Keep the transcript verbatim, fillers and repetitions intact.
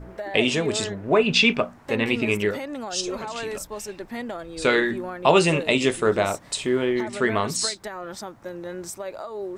Asia, which is way cheaper than anything in Europe. On so you. How are they supposed to depend on you? So I was in Asia for about two, three months. Breakdown or something, and it's like, oh,